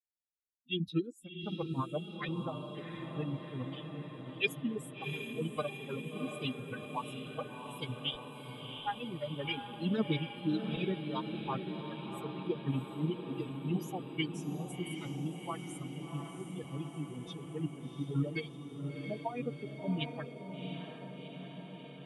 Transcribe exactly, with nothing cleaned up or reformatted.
இன்று செப்டம்பர் மாதம் ஐந்தாம் தேதி வெள்ளிக்கிழமை எஸ்பிஎஸ் தமிழ் ஒலிபரப்புகளுக்கு செய்திகள் வாசிப்பவர் செல்வி. பல இடங்களில் இனவெறிக்கு நேரடியாக பாதிக்கப்பட்ட செவிலியர்களின் எண்ணிக்கையில் new south Wales nurses and நிர்வாகி சங்கத்தின் புதிய அறிக்கை ஒன்று வெளிப்படுத்தியுள்ளது. மூவாயிரத்திற்கும் மேற்பட்ட